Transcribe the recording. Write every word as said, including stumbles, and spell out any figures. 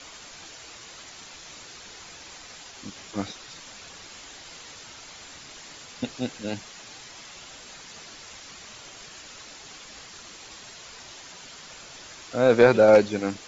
Nossa. Hum, hum, hum. É verdade, né?